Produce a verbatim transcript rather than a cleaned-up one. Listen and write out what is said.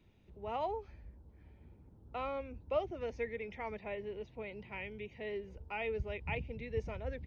Well, um, both of us are getting traumatized at this point in time, because I was like, I can do this on other